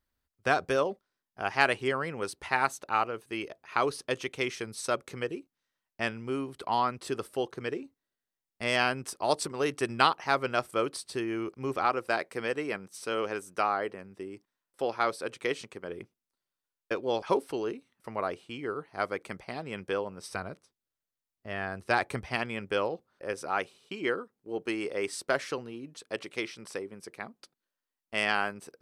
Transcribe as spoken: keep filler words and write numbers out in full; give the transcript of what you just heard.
That bill uh, had a hearing, was passed out of the House Education Subcommittee and moved on to the full committee, and ultimately did not have enough votes to move out of that committee, and so has died in the full House Education Committee. It will hopefully, from what I hear, have a companion bill in the Senate, and that companion bill, as I hear, will be a special needs education savings account. And